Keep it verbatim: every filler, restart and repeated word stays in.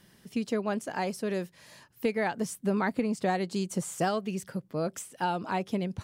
future, once I sort of figure out this, the marketing strategy to sell these cookbooks, um, I can empower